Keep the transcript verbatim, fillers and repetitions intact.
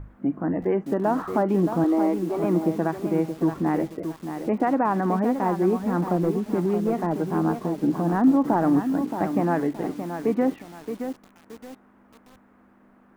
میکنه، به اصطلاح خالی میکنه، دیگه نمیکشه وقتی بهش سوخت نرسه. بهتره برنامه‌های غذایی کم کالری که روی یه غذا تمرکز میکنن رو فراموش کنید و کنار بذارید. به جاش